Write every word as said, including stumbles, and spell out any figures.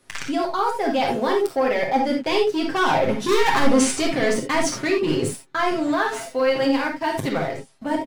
You'll also get one quarter of the thank you card. Here are the stickers as freebies. I love spoiling our customers, but